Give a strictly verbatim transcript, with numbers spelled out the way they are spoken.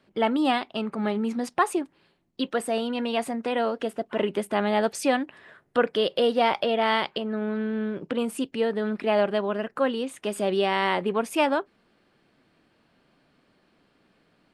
la mía en como el mismo espacio. Y pues ahí mi amiga se enteró que esta perrita estaba en adopción porque ella era en un principio de un criador de border collies que se había divorciado